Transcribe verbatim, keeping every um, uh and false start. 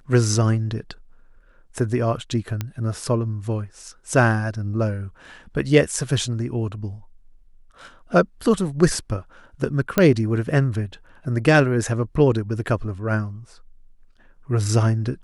"Resigned it," said the Archdeacon in a solemn voice, sad and low, but yet sufficiently audible. A sort of whisper that Macready would have envied, and the galleries have applauded with a couple of rounds. "Resigned it,"